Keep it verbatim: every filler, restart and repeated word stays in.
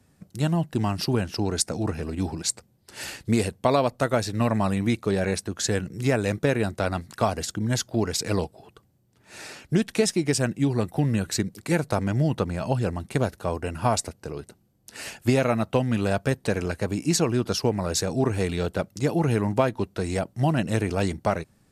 ja nauttimaan suven suurista urheilujuhlista. Miehet palaavat takaisin normaaliin viikkojärjestykseen jälleen perjantaina kahdeskymmeneskuudes elokuuta. Nyt keskikesän juhlan kunniaksi kertaamme muutamia ohjelman kevätkauden haastatteluita. Vieraana Tommilla ja Petterillä kävi iso liuta suomalaisia urheilijoita ja urheilun vaikuttajia monen eri lajin pari.